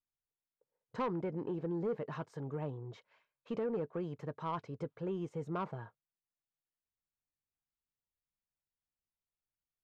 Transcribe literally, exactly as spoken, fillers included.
Tom didn't even live at Hudson Grange. He'd only agreed to the party to please his mother.